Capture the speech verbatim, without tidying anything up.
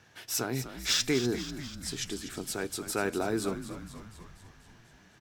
Sei still, zischte sie von Zeit zu Zeit leise.